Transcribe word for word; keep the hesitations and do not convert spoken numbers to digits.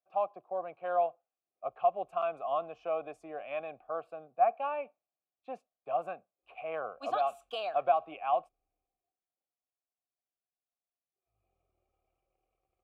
talked to Corbin Carroll a couple times on the show this year and in person. That guy just doesn't care He's about, not scared. about the outside.